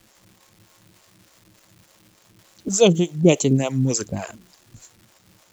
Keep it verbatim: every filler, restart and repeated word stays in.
зажигательная музыка